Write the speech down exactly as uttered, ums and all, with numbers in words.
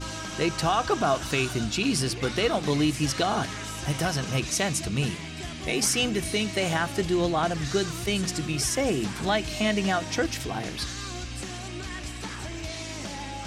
They talk about faith in Jesus, but they don't believe He's God. That doesn't make sense to me. They seem to think they have to do a lot of good things to be saved, like handing out church flyers.